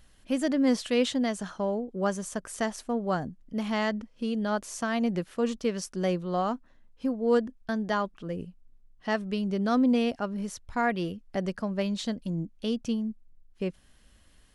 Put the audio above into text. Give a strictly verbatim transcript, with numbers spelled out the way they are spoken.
His administration as a whole was a successful one, and had he not signed the Fugitive Slave Law, he would undoubtedly have been the nominee of his party at the convention in eighteen fifty.